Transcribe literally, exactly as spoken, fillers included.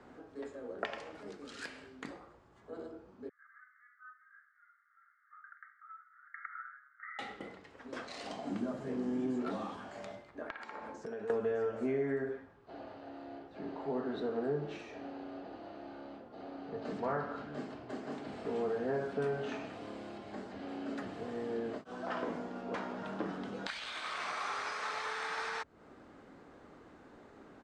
Nothing lock. Nice. Gonna go down here, three quarters of an inch. Hit the mark, four and a half inch, and